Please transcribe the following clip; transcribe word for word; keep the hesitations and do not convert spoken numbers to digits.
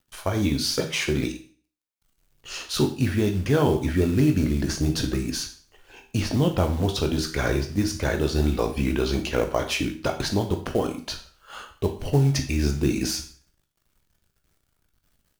you sexually. So if you're a girl, if you're a lady listening to this, it's not that most of these guys, this guy doesn't love you, doesn't care about you. That is not the point. The point is this.